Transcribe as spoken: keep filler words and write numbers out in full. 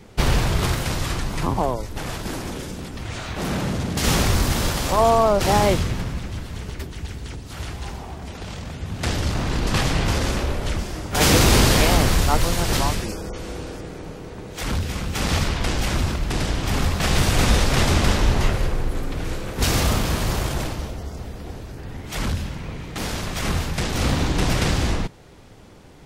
Oh. Oh, guys. I guess not going on the mountain.